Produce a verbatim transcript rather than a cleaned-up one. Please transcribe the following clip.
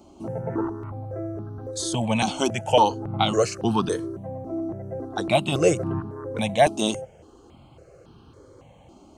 So when I heard the call, I rushed over there. I got there late. When I got there,